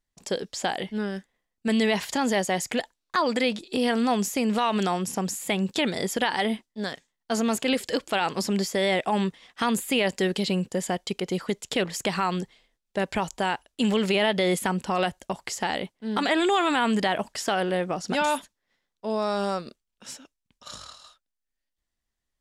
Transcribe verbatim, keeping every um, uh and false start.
typ så här. Nej. Men nu i efterhand så är jag så här, jag skulle aldrig hela någonsin vara med någon som sänker mig sådär. Nej. Alltså man ska lyfta upp varandra, och som du säger, om han ser att du kanske inte så här, tycker att det är skitkul, ska han börja prata, involvera dig i samtalet och så här, mm. ja, men Eleanor var med om det där också, eller vad som ja. helst. Och alltså,